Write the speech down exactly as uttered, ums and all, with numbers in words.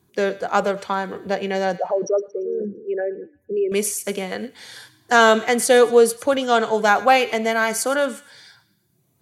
the, the other time that, you know, the, the whole drug thing, you know, near miss again. Um, and so it was putting on all that weight. And then I sort of